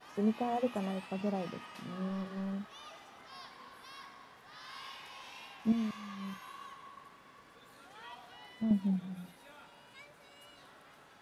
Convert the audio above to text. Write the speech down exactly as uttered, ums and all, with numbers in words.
にかいあるかないかぐらいですかね。うん。うんうんうん。